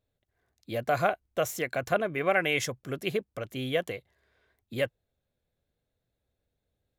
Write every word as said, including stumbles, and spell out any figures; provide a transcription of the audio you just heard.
यतः तस्य कथनविवरणेषु प्लुतिः प्रतीयते, यत्